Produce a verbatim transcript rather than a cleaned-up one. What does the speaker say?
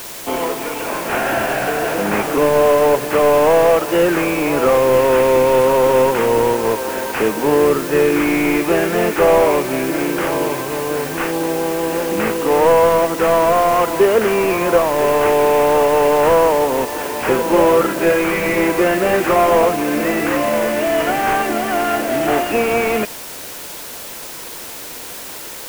نگاه دار دلی را که برده ای به نگاهی، نگاه دار دلی را که برده ای به نگاهی. مقیم